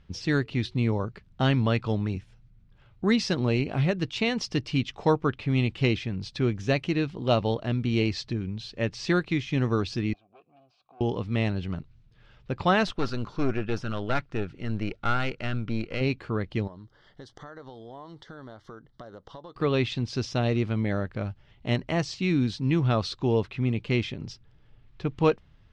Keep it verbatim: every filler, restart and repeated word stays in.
In Syracuse, New York, I'm Michael Meath. Recently, I had the chance to teach corporate communications to executive-level M B A students at Syracuse University's Whitman School of Management. The class was included as an elective in the I M B A curriculum as part of a long-term effort by the Public Relations Society of America and S U's Newhouse School of Communications to put